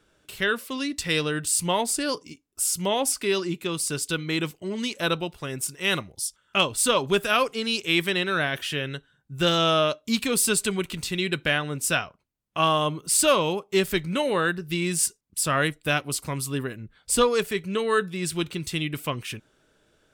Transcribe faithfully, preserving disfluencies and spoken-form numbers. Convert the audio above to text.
Carefully tailored small scale small scale ecosystem made of only edible plants and animals. Oh, so without any avian interaction, the ecosystem would continue to balance out. Um, so if ignored, these, sorry, that was clumsily written. So if ignored, these would continue to function.